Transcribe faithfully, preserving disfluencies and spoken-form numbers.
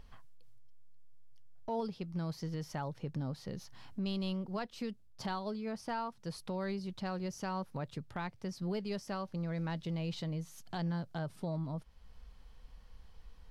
all hypnosis is self-hypnosis, meaning what you tell yourself, the stories you tell yourself, what you practice with yourself in your imagination is an, a form of